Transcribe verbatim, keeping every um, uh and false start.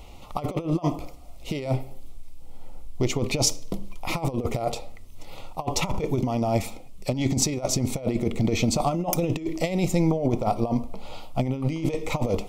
I've got a lump here which we'll just have a look at. I'll tap it with my knife and you can see that's in fairly good condition. So I'm not going to do anything more with that lump. I'm going to leave it covered.